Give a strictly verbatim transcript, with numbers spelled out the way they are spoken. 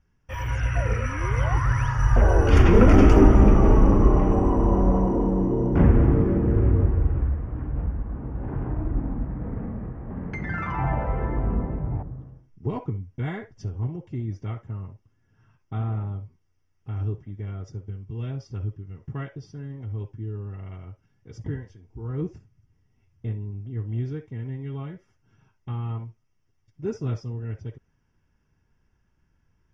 Welcome back to humble keys dot com. Uh, I hope you guys have been blessed. I hope you've been practicing. I hope you're uh, experiencing growth in your music and in your life. Um, this lesson we're going to take